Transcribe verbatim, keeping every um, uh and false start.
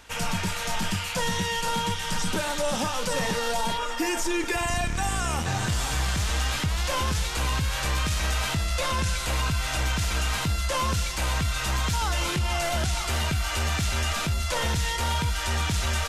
Spend the whole day right here together. Oh yeah.